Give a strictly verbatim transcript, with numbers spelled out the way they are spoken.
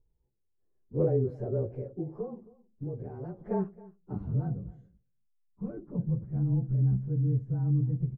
Volaju sa velké ucho, modrá labka a hladoš. Koľko potkanov prenasleduje slávnu detektívu?